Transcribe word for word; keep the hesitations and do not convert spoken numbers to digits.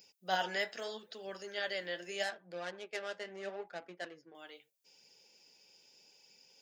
Barne produktu gordinaren erdia dohainik ematen diogu kapitalismoari.